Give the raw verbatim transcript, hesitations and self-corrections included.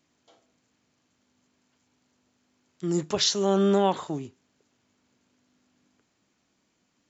ну и пошла нахуй